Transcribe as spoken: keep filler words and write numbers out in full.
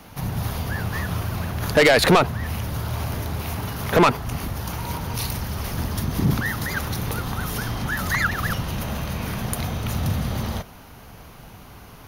Hey guys, come on. Come on.